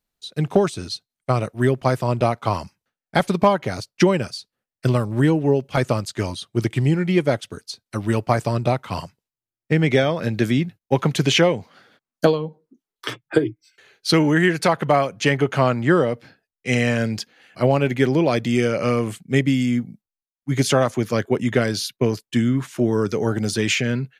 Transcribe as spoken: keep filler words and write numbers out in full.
and courses found at real python dot com. After the podcast, join us and learn real-world Python skills with a community of experts at real python dot com. Hey, Miguel and David, welcome to the show. Hello. Hey. So we're here to talk about DjangoCon Europe, and I wanted to get a little idea of maybe we could start off with like what you guys both do for the organization